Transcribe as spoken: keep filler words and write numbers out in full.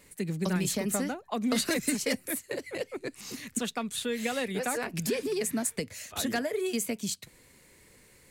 W Gdańsku, od miesięcy? Prawda? Od miesięcy. Coś tam przy galerii, tak? Gdzie nie jest na styk? Przy galerii jest jakiś